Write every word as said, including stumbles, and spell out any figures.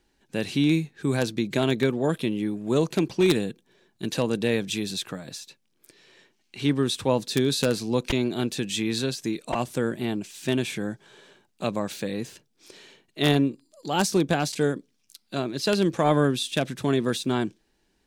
that he who has begun a good work in you will complete it until the day of Jesus Christ. Hebrews twelve two says, looking unto Jesus, the author and finisher of our faith. And lastly, Pastor, um, it says in Proverbs chapter twenty, verse nine,